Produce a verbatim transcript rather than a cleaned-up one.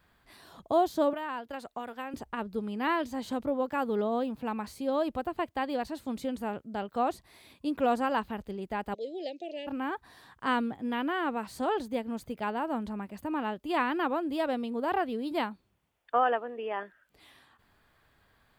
o sobre altres òrgans abdominals. Això provoca dolor, inflamació i pot afectar diverses funcions de, del cos, inclosa la fertilitat. Avui volem parlar-ne amb Nana Bassols, diagnosticada doncs, amb aquesta malaltia. Anna, bon dia, benvinguda a Ràdio Illa. Hola, bon dia.